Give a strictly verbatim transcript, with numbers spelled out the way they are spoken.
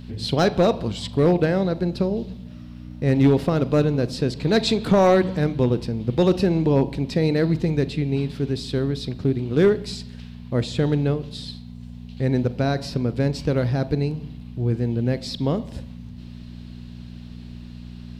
Swipe up or scroll down, I've been told, and you will find a button that says Connection Card and Bulletin. The bulletin will contain everything that you need for this service, including lyrics, our sermon notes, and in the back, some events that are happening within the next month.